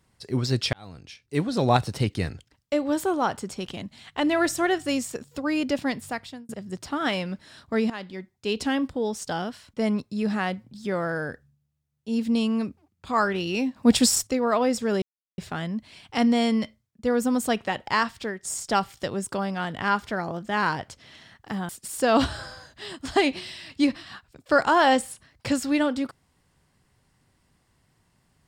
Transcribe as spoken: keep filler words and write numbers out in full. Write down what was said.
It was a challenge. It was a lot to take in. It was a lot to take in. And there were sort of these three different sections of the time where you had your daytime pool stuff, then you had your evening party, which was, they were always really fun. And then there was almost like that after stuff that was going on after all of that. Uh, so like you, for us, cause we don't do